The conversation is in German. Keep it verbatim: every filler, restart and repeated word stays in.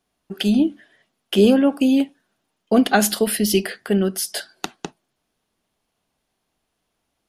Geologie und Astrophysik genutzt.